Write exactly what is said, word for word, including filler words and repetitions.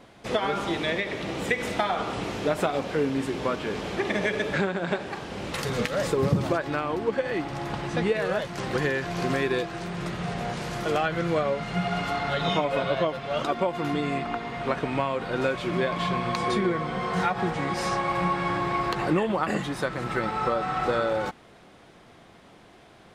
當時你 six pounds. That's out of Perry Music budget. So we're on the flight now. Hey, yeah, right. We're here. We made it. Alive and well. Apart from, apart, well? apart from me, like a mild allergic reaction to, to an apple juice. A normal apple juice I can drink, but the